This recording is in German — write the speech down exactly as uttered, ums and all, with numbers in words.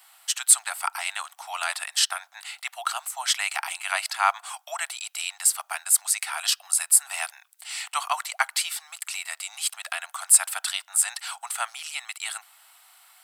Stützung der Vereine und Chorleiter entstanden, die Programmvorschläge eingereicht haben oder die Ideen des Verbandes musikalisch umsetzen werden. Doch auch die aktiven Mitglieder, die nicht mit einem Konzert vertreten sind und Familien mit ihren